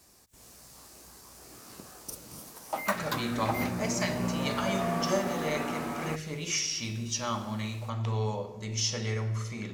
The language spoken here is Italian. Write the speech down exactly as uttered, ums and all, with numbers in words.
Ho capito. E senti, hai un genere che preferisci, diciamo, nei- quando devi scegliere un film?